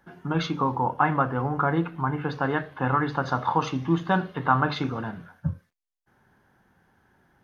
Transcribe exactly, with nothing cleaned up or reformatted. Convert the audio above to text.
Mexikoko hainbat egunkarik manifestariak terroristatzat jo zituzten eta Mexikoren.